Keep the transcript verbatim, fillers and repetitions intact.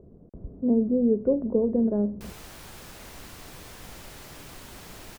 найди ютуб голден раст.